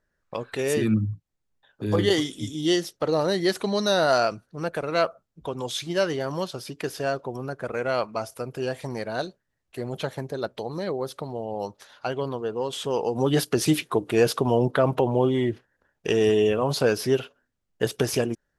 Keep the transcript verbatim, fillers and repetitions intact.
Ok. Sí, no. Eh, Oye, y, y es, perdón, ¿eh? Y es como una, una carrera conocida, digamos, así que sea como una carrera bastante ya general, que mucha gente la tome, o es como algo novedoso o muy específico, que es como un campo muy, eh, vamos a decir, especializado.